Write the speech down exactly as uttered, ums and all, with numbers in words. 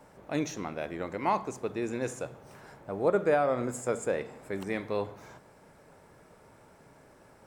Einshim on that. You don't get Malchus, but there's an Issa. Now what about on a Mitzvah say? For example,